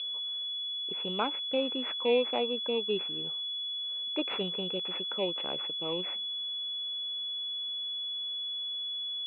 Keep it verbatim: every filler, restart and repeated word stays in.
If you must pay these calls, I will go with you. Dixon can get us a coach, I suppose.